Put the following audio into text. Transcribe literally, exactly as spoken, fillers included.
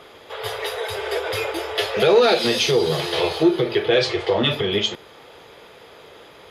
Да ладно, чё вам? Хуй по-китайски вполне прилично.